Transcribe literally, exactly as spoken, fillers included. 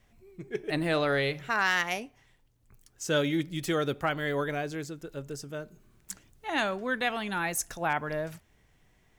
And Hillary. Hi. So you you two are the primary organizers of the, of this event? No, we're definitely not. It's collaborative.